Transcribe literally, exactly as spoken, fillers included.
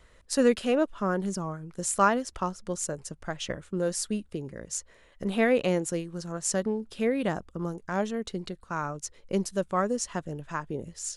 So there came upon his arm the slightest possible sense of pressure from those sweet fingers, and Harry Annesley was on a sudden carried up among azure-tinted clouds into the farthest heaven of happiness.